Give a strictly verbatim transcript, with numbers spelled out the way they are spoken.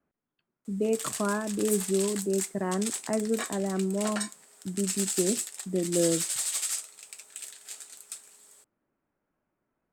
Décroît des os des crânes ajoute à la morbidité de l'œuvre.